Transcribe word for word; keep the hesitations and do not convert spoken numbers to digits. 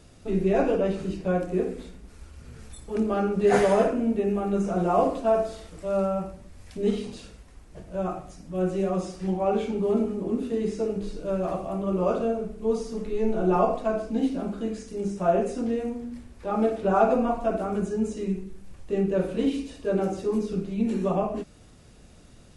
die Wehrberechtigkeit gibt und man den Leuten, denen man es erlaubt hat, nicht, weil sie aus moralischen Gründen unfähig sind, auf andere Leute loszugehen, erlaubt hat, nicht am Kriegsdienst teilzunehmen, damit klargemacht hat, damit sind sie dem der Pflicht der Nation zu dienen überhaupt nicht